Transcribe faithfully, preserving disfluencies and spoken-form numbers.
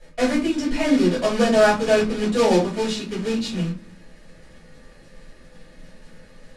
Everything depended on whether I could open the door before she could reach me.